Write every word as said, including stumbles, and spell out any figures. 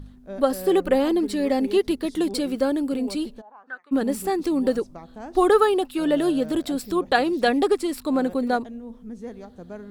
బస్సులు ప్రయాణం చేయడానికి టికెట్లు ఇచ్చే విధానం గురించి నాకు మనశ్శాంతి ఉండదు. పొడవైన క్యూలలో ఎదురు చూస్తూ టైం దండగ చేసుకోమనుకుందాం.